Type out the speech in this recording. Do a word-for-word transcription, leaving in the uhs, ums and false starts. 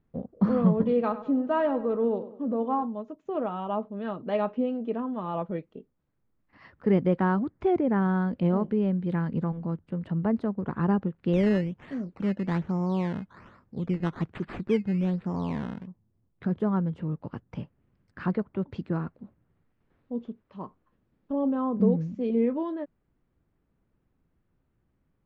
어. 그럼 우리가 김자역으로 그럼 너가 한번 숙소를 알아보면 내가 비행기를 한번 알아볼게. 그래, 내가 호텔이랑 응, 에어비앤비랑 이런 거 좀 전반적으로 알아볼게. 응. 그러고 나서 우리가 같이 지도 보면서 결정하면 좋을 것 같아. 가격도 비교하고. 어, 좋다. 그러면 너 혹시 음. 일본에